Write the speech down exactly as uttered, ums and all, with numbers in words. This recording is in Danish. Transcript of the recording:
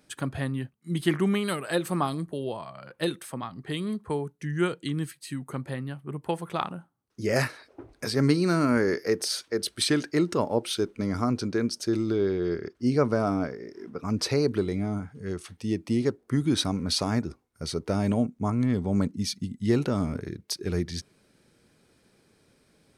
kampagne. Michael, du mener jo, at alt for mange bruger alt for mange penge på dyre, ineffektive kampagner. Vil du prøve at forklare det? Ja, altså jeg mener, at, at specielt ældre opsætninger har en tendens til øh, ikke at være rentable længere, øh, fordi at de ikke er bygget sammen med sitet. Altså der er enormt mange, hvor man i, i ældre, eller i de